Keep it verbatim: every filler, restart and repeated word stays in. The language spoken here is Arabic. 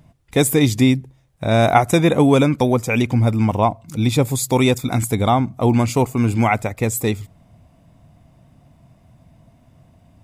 كاستي جديد. اعتذر اولا طولت عليكم هذه المره. اللي شافوا ستوريات في الانستغرام او المنشور في المجموعه تاع كاستي